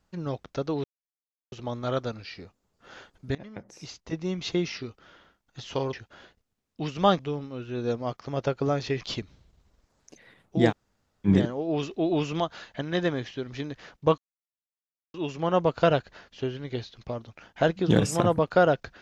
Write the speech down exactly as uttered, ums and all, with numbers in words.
noktada uzmanlara danışıyor. Benim Evet. istediğim şey şu. Sor. Uzman olduğum, özür dilerim. Aklıma takılan şey kim? O Yani yani o, uz- o uzman, yani ne demek istiyorum? Şimdi bak, uzmana bakarak sözünü kestim, pardon. Herkes ya uzmana sen bakarak